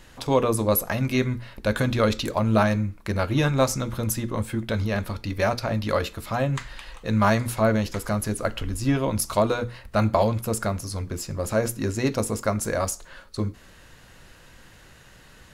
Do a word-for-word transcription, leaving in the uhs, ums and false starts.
oder sowas eingeben. Da könnt ihr euch die online generieren lassen im Prinzip und fügt dann hier einfach die Werte ein, die euch gefallen. In meinem Fall, wenn ich das Ganze jetzt aktualisiere und scrolle, dann bounce das Ganze so ein bisschen. Was heißt, ihr seht, dass das Ganze erst so ein